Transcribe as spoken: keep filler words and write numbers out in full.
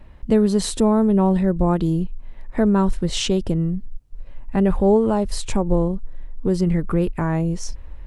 There was a storm in all her body, her mouth was shaken, and a whole life's trouble was in her great eyes.